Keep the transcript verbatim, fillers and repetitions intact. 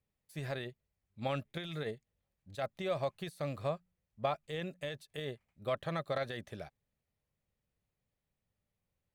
ମସିହାରେ ମଣ୍ଟ୍ରିଲ୍‌ରେ ଜାତୀୟ ହକି ସଂଘ ବା ଏନ୍ ଏଚ୍ ଏ ଗଠନ କରାଯାଇଥିଲା ।